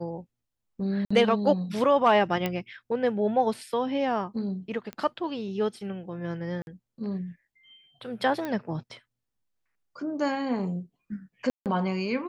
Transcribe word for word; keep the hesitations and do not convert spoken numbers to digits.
내가 꼭 음, 물어봐야 만약에 오늘 뭐 먹었어? 해야 음, 이렇게 카톡이 이어지는 거면은 음. 좀 짜증날 것 같아요. 근데, 음. 만약에 일본